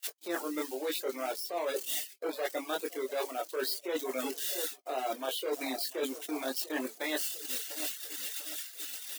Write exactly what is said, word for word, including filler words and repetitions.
can't remember which one when I saw it. It was like a month or two ago when I first scheduled them. Uh, my show being scheduled two months in advance.